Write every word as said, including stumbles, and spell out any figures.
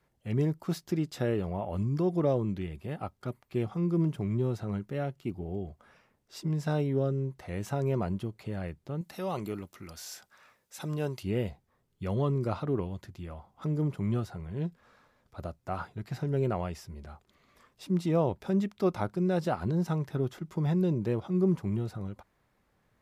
에밀 쿠스트리차의 영화 언더그라운드에게 아깝게 황금 종려상을 빼앗기고 심사위원 대상에 만족해야 했던 테오 앙겔로플러스. 삼 년 뒤에 영원과 하루로 드디어 황금 종려상을 받았다. 이렇게 설명이 나와 있습니다. 심지어 편집도 다 끝나지 않은 상태로 출품했는데 황금 종려상을